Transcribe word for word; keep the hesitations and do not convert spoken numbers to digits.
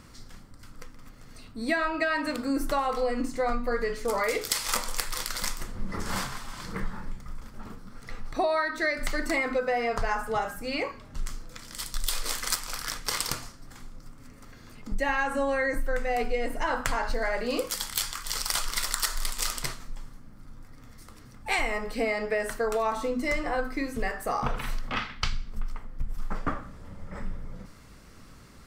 Young Guns of Gustav Lindstrom for Detroit. Portraits for Tampa Bay of Vasilevsky. Dazzlers for Vegas of Pacioretty. And Canvas for Washington of Kuznetsov.